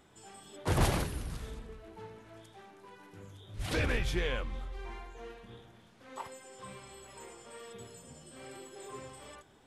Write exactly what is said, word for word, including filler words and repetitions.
Finish him!